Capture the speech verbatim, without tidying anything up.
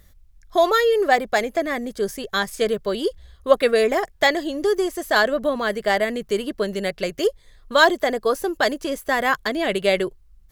హుమాయూన్ వారి పనితనాన్ని చూసి ఆశ్చర్యపోయి, ఒకవేళ తను హిందూదేశ సార్వభౌమాధికారాన్ని తిరిగి పొందినట్లయితే, వారు తన కోసం పని చేస్తారా అని అడిగాడు.